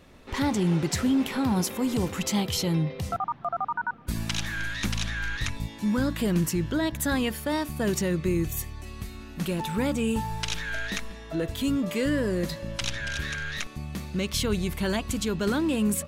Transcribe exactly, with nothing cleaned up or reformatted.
Padding between cars for your protection. Welcome to Black Tie Affair photo booths. Get ready. Looking good. Make sure you've collected your belongings